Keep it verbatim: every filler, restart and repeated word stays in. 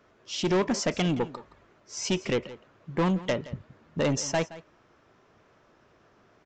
She wrote a second book, Secret, Don't Tell, the Encyclopedia.